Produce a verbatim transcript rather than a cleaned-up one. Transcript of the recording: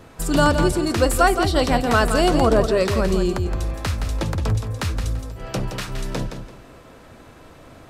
محصولات میتونید به سایت شرکت مزرعه مراجعه کنید.